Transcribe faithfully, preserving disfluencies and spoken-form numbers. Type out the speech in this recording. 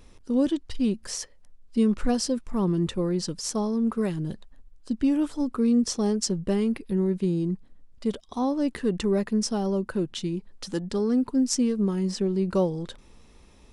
The wooded peaks, the impressive promontories of solemn granite, the beautiful green slants of bank and ravine, did all they could to reconcile Okochee to the delinquency of miserly gold.